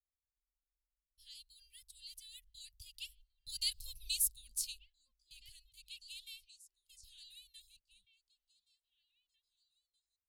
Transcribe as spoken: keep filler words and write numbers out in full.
ভাই বোনরা চলে যাওয়ার পর থেকে ওদের খুব মিস করছি। এখান থেকে গেলে কি ভালোই না হতো।